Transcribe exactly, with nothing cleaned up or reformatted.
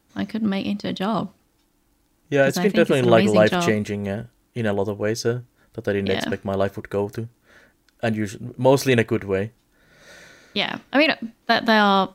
I couldn't make it into a job. Yeah, it's been definitely it's like life-changing uh, in a lot of ways uh, that I didn't yeah. expect my life would go to. And usually, mostly in a good way. Yeah, I mean, that there are